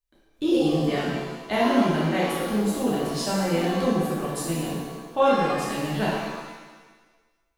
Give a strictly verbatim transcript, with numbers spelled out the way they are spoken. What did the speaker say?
I Indien, även om den lägsta domstolen tillkännager en dom för brottslingen, har brottslingen rätt